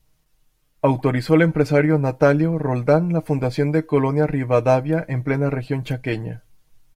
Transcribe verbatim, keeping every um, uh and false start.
Autorizó el empresario Natalio Roldán la fundación de Colonia Rivadavia en plena región chaqueña.